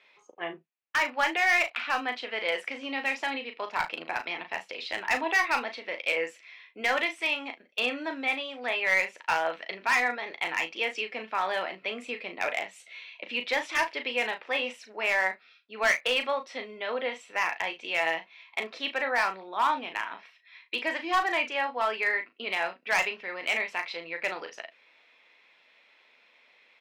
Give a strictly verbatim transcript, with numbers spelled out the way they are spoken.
Excellent. I wonder how much of it is, because, you know, there's so many people talking about manifestation. I wonder how much of it is noticing in the many layers of environment and ideas you can follow and things you can notice. If you just have to be in a place where you are able to notice that idea and keep it around long enough, because if you have an idea while you're, you know, driving through an intersection, you're going to lose it.